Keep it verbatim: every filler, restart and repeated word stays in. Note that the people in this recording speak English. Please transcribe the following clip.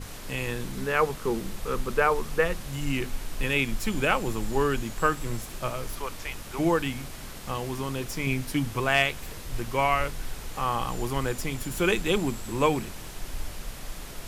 and that was cool. Uh, but that was that year in eighty-two. That was a worthy Perkins uh, sort of team. Doherty uh, was on that team too. Black, the guard, uh, was on that team too. So they they was loaded.